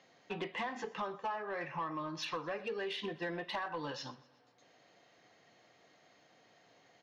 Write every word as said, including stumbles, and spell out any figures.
depends upon thyroid hormones for regulation of their metabolism.